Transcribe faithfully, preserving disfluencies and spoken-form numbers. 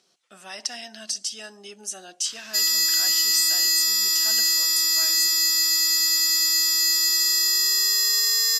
Weiterhin hatte Tian neben seiner Tierhaltung reichlich Salz und Metalle vorzuweisen.